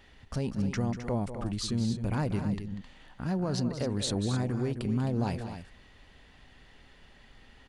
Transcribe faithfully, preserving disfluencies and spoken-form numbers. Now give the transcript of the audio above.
Clayton dropped off pretty soon, but I didn't. I wasn't ever so wide awake in my life.